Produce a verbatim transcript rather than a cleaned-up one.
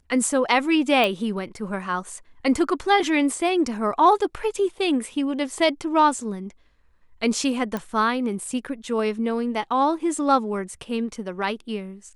And so every day he went to her house, and took a pleasure in saying to her all the pretty things he would have said to Rosalind. And she had the fine and secret joy of knowing that all his love words came to the right ears.